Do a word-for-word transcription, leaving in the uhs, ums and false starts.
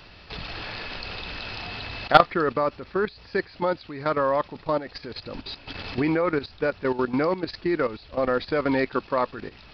After about the first six months we had our aquaponics systems, we noticed that there were no mosquitoes on our seven acre property.